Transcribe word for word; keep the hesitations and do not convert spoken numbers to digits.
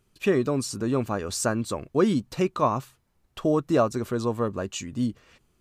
片语动词的用法有三种，我以 take off 脱掉这个 phrasal verb 来举例。